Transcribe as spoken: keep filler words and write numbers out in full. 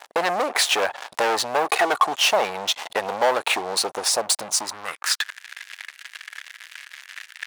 In a mixture, there is no chemical change in the molecules of the substances mixed.